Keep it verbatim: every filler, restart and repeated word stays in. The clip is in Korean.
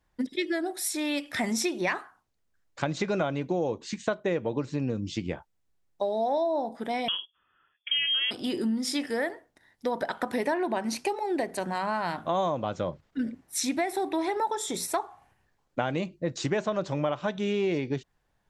간식은 혹시 간식이야? 간식은 아니고 식사 때 먹을 수 있는 음식이야. 어, 그래. 이 음식은 너 아까 배달로 많이 시켜 먹는다 했잖아. 어, 맞아. 음, 집에서도 해 먹을 수 있어? 나니? 집에서는 정말 하기 그